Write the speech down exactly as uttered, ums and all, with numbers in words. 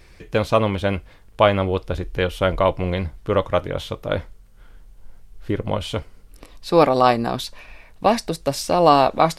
Sitten sanomisen painavuutta sitten jossain kaupungin byrokratiassa tai firmoissa. Suora lainaus. Vastusta salaa,